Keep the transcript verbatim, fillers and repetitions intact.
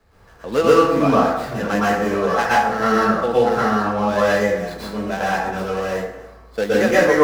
a little too much. You know, they might do a half a turn, a full turn one way, and then swing back another way. So you got to